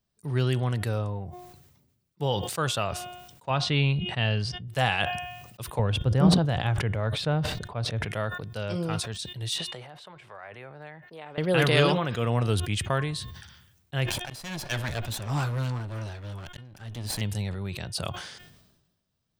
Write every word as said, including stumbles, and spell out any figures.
really want to go, well, first off, Quasi has that, of course, but they also have that After Dark stuff, the Quasi After Dark with the mm. concerts, and it's just they have so much variety over there. Yeah, they really and do. I really want to go to one of those beach parties, and I, I say this every episode. Oh, I really want to go to that. I really want to, and I do the same thing every weekend. So